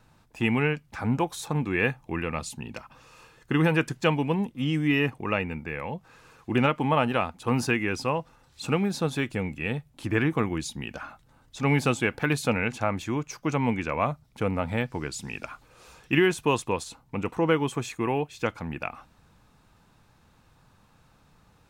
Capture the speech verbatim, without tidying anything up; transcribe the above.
팀을 단독 선두에 올려놨습니다. 그리고 현재 득점 부문 이 위에 올라 있는데요. 우리나라뿐만 아니라 전 세계에서 손흥민 선수의 경기에 기대를 걸고 있습니다. 손흥민 선수의 펠리스전을 잠시 후 축구 전문 기자와 전망해 보겠습니다. 일요일 스포츠 플러스, 먼저 프로배구 소식으로 시작합니다.